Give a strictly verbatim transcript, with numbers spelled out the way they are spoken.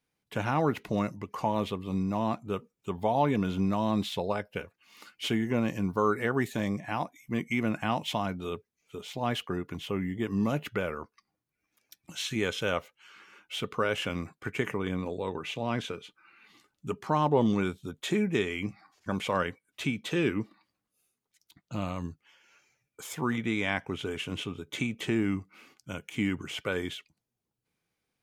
to Howard's point, because of the non the, the volume is non-selective. So you're going to invert everything out, even outside the, the slice group. And so you get much better C S F suppression, particularly in the lower slices. The problem with the two D, I'm sorry, T two, um, three D acquisition, so the T two uh, cube or space,